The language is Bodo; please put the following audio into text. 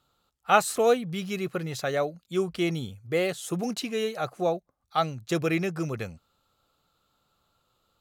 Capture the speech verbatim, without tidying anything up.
आश्रय बिगिरिफोरनि सायाव इउ के नि बे सुबुंथि-गैयै आखुआव आं जोबोरैनो गोमोदों!